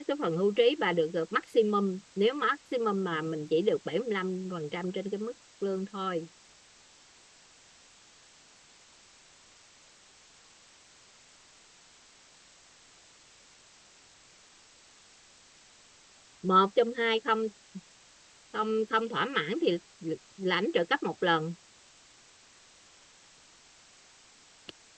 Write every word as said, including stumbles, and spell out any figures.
cái phần hưu trí bà được maximum, nếu maximum mà mình chỉ được bảy mươi lăm phần trăm trên cái mức lương thôi. Một trong hai không không không thỏa mãn thì lãnh trợ cấp một lần.